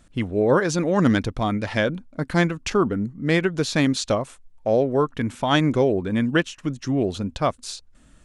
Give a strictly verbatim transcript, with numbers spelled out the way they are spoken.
He wore as an ornament upon the head a kind of turban made of the same stuff, all worked in fine gold and enriched with jewels and tufts.